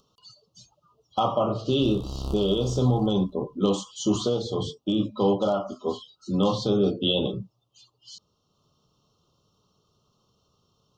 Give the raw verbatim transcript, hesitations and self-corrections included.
A partir de ese momento, los sucesos discográficos no se detienen.